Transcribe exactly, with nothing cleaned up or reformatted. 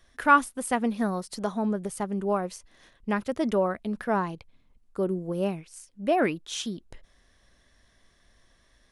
crossed the seven hills to the home of the seven dwarfs, knocked at the door, and cried, "Good wares, very cheap."